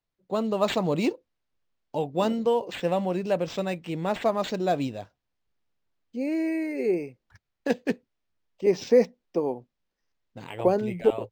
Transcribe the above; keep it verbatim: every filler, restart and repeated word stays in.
¿Cuándo vas a morir o cuándo se va a morir la persona que más amas en la vida? ¿Qué? ¿Qué es esto? Nada, ¿Cuándo, complicado.